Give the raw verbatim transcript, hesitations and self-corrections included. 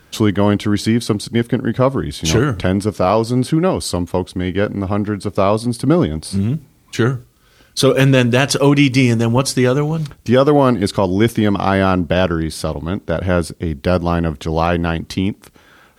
actually going to receive some significant recoveries. You know, sure. Tens of thousands, who knows? Some folks may get in the hundreds of thousands to millions. Mm-hmm. Sure. So, and then that's O D D, and then what's the other one? The other one is called lithium-ion battery settlement. That has a deadline of July nineteenth.